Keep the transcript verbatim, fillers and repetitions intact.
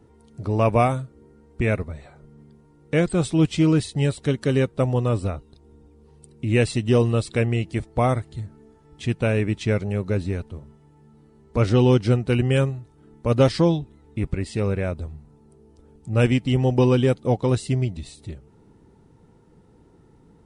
Глава первая. Это случилось несколько лет тому назад. Я сидел на скамейке в парке, читая вечернюю газету. Пожилой джентльмен подошел и присел рядом. На вид ему было лет около семидесяти.